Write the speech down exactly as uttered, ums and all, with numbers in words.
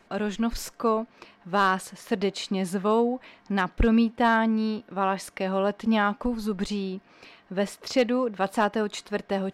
Rožnovsko vás srdečně zvou na promítání Valašského letňáku v Zubří ve středu dvacátého čtvrtého